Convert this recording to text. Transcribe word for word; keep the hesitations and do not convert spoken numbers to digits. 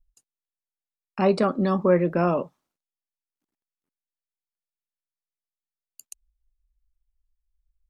I don't know where to go.